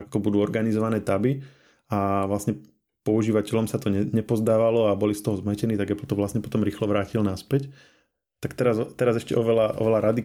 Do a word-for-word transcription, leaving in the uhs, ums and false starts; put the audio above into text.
ako budú organizované taby a vlastne používateľom sa to ne, nepozdávalo a boli z toho zmetení, tak Apple to vlastne potom rýchlo vrátil naspäť. Tak teraz, teraz ešte oveľa, oveľa